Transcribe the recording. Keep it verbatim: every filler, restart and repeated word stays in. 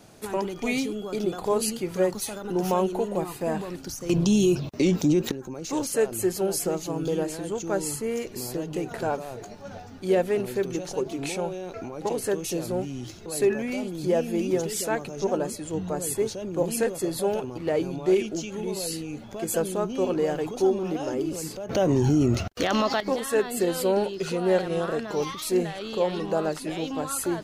Puis une grosse cuvette, nous manquons quoi faire. Pour cette saison ça va, mais la saison passée c'était grave. Il y avait une faible production. Pour cette saison, celui qui avait eu un sac pour la saison passée, pour cette saison, il a eu des ou plus, que ce soit pour les haricots ou les maïs. Pour cette saison, je n'ai rien récolté comme dans la saison passée.